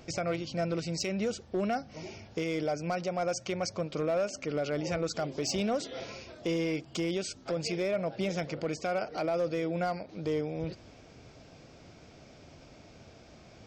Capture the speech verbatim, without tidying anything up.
Están originando los incendios, una, eh, las mal llamadas quemas controladas que las realizan los campesinos, eh, que ellos consideran o piensan que por estar al lado de una de un